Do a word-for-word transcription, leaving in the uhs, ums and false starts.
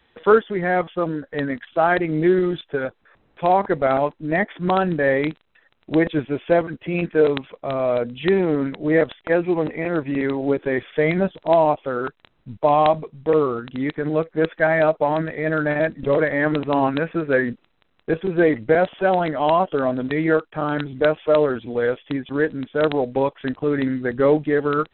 First, we have some an exciting news to talk about. Next Monday, which is the seventeenth of uh, June, we have scheduled an interview with a famous author, Bob Burg. You can look this guy up on the internet. Go to Amazon. This is a this is a best-selling author on the New York Times bestsellers list. He's written several books, including The Go-Giver,